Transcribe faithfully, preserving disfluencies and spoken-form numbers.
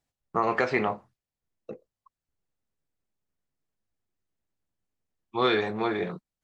No, casi no. Muy bien, muy bien.